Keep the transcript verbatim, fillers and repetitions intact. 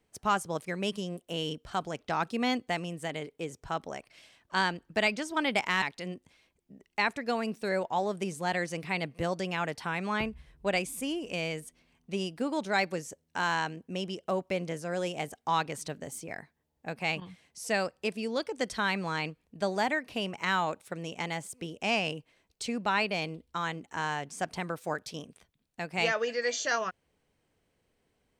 It's possible. If you're making a public document, that means that it is public. Um, but I just wanted to act. And after going through all of these letters and kind of building out a timeline, what I see is the Google Drive was um, maybe opened as early as August of this year. Okay. Mm-hmm. So if you look at the timeline, the letter came out from the N S B A to Biden on uh, September fourteenth. Okay. Yeah, we did a show on.